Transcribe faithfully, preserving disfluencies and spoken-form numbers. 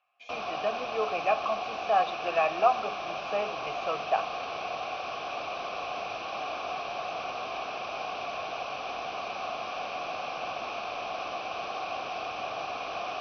d'améliorer l'apprentissage de la langue française des soldats.